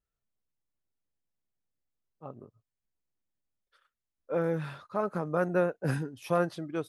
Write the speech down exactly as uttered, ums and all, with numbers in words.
Anladım. Ee, kankam ben de şu an için biliyorsun